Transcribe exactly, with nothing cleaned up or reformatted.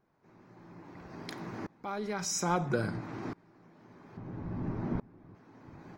Palhaçada